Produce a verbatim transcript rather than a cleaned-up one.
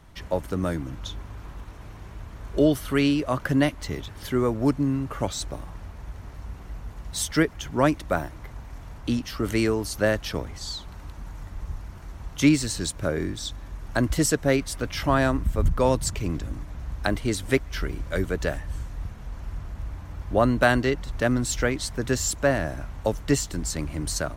of the moment. All three are connected through a wooden crossbar. Stripped right back, each reveals their choice. Jesus' pose anticipates the triumph of God's kingdom and his victory over death. One bandit demonstrates the despair of distancing himself.